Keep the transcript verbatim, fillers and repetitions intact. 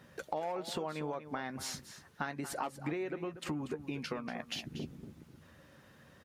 all Sony Walkmans and is upgradable through the internet.